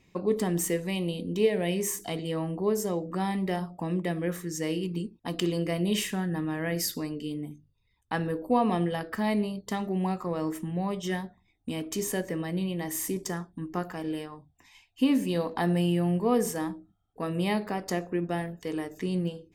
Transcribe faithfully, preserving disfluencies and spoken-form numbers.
Kaguta Museveni ndiye rais aliyeongoza Uganda kwa muda mrefu zaidi akilinganishwa na marais wengine. Amekuwa mamlakani tangu mwaka wa elfu moja mia tisa themanini na sita mpaka leo. Hivyo ameiongoza kwa miaka takriban thelathini